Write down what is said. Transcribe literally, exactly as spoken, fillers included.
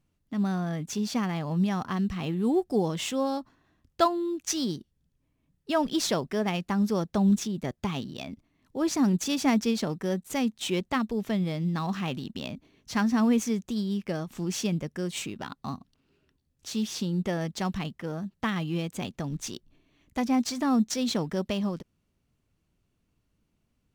那么接下来我们要安排，如果说冬季用一首歌来当做冬季的代言，我想接下来这首歌在绝大部分人脑海里面常常会是第一个浮现的歌曲吧。哦，齐秦的招牌歌《大约在冬季》，大家知道这首歌背后的